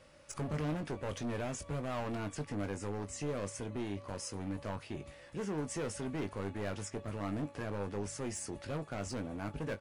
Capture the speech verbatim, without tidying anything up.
U parlamentu počinje rasprava o nacrtima rezolucije o Srbiji i Kosovu i Metohiji. Rezolucija o Srbiji koju bi Evropski parlament trebao da usvoji sutra ukazuje na napredak